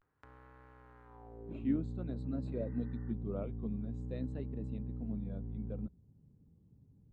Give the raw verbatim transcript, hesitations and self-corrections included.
Houston es una ciudad multicultural con una extensa y creciente comunidad internacional.